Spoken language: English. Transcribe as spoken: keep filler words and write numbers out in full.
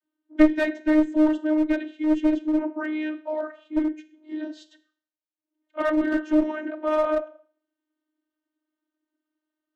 Big thanks to Force, then we got a huge guest. We want to bring in our huge guest. And we're joined by